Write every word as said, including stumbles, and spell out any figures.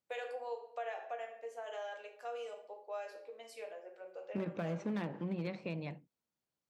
Pero como para, para empezar a darle cabida un poco a eso que mencionas, de pronto tener... Me parece una, una idea genial.